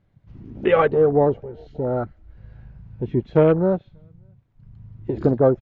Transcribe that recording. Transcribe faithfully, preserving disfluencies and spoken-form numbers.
The idea was, was uh, as you turn this, it's going to go